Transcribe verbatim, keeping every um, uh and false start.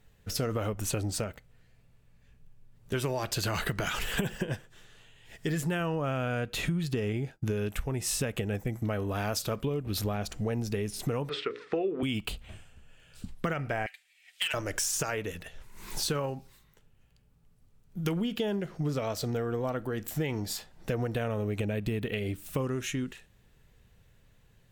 Sort of, I hope this doesn't suck. There's a lot to talk about. It is now uh, Tuesday, the twenty-second. I think my last upload was last Wednesday. It's been almost a full week, but I'm back and I'm excited. So the weekend was awesome. There were a lot of great things that went down on the weekend. I did a photo shoot